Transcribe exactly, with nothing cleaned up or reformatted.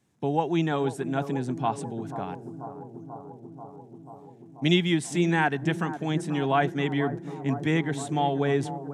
But what we know is that nothing is impossible with God. Many of you have seen that at different points in your life, maybe you're in big or small ways.